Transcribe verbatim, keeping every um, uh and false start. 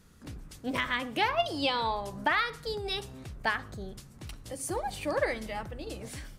長いよ。バキね。バキ. It's so much shorter in Japanese.